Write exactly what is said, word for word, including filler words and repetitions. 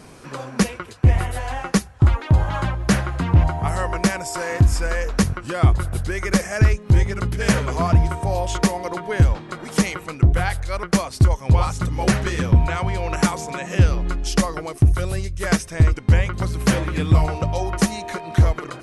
I heard my nana say it, say it. Yeah, the bigger the headache, bigger the pill. The harder you fall, stronger the will. We came from the back of the bus, talking watch the mobile. Now we own a house on the hill. Struggle went from filling your gas tank. The bank wasn't filling your loan. The O T couldn't cover the